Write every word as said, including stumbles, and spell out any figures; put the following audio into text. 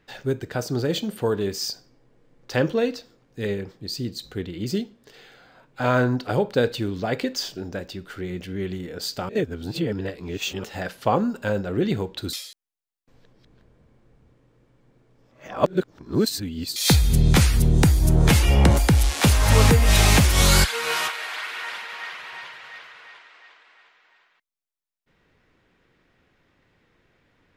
with the customization for this template. Uh, you see, it's pretty easy. And I hope that you like it and that you create really a style. Have fun, and I really hope to